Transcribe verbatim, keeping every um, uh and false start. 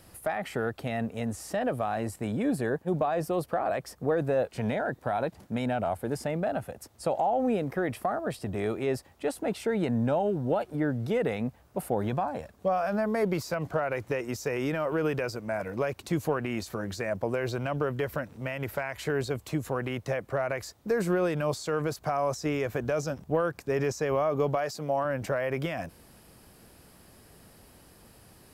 manufacturer can incentivize the user who buys those products where the generic product may not offer the same benefits. So all we encourage farmers to do is just make sure you know what you're getting before you buy it. Well, and there may be some product that you say, you know, it really doesn't matter. Like two four Ds, for example. There's a number of different manufacturers of two four D type products. There's really no service policy. If it doesn't work, they just say, well, I'll go buy some more and try it again.